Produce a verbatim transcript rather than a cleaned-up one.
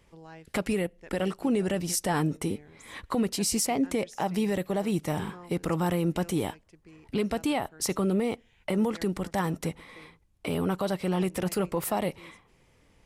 capire per alcuni brevi istanti come ci si sente a vivere quella vita e provare empatia. L'empatia, secondo me, è molto importante. È una cosa che la letteratura può fare